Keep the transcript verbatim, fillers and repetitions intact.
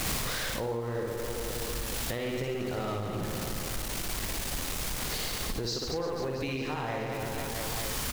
or anything, um, the support would be high.